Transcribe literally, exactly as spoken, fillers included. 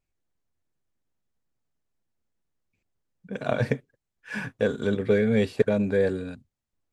A ver, el, el otro día me dijeron del,